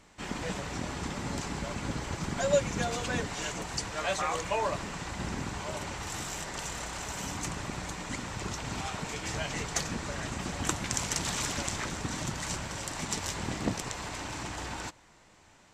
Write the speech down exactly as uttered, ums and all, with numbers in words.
Hey, look, he's got a little baby. That's a remora.